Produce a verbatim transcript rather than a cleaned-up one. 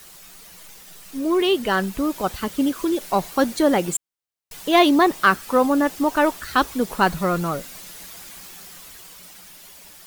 মোৰ এই গানটোৰ কথাখিনি শুনি অসহ্য লাগিছে। এয়া ইমান আক্ৰমণাত্মক আৰু খাপ নোখোৱা ধৰণৰ।